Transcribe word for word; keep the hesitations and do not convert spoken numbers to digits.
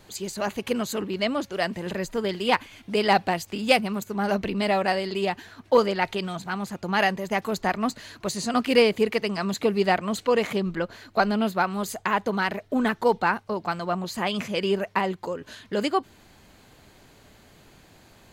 Si eso hace que nos olvidemos durante el resto del día de la pastilla que hemos tomado a primera hora del día o de la que nos vamos a tomar antes de acostarnos, pues eso no quiere decir que tengamos que olvidarnos, por ejemplo, cuando nos vamos a tomar una copa o cuando vamos a ingerir alcohol. Lo digo